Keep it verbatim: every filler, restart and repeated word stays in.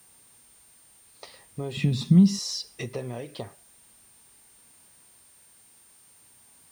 Monsieur Smith est américain.